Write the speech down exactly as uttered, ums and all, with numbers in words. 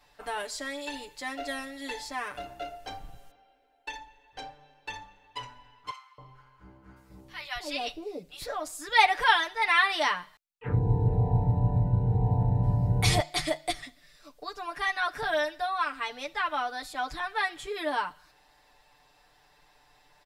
我的生意蒸蒸日上。嗨，小新，你是我十倍的客人在哪里啊？我怎么看到客人都往海绵大宝的小摊贩去了？